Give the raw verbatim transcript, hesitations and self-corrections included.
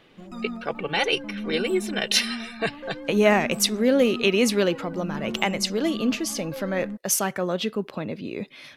a bit problematic, really, isn't it? Yeah, it's really, it is really problematic, and it's really interesting from a, a psychological point of view,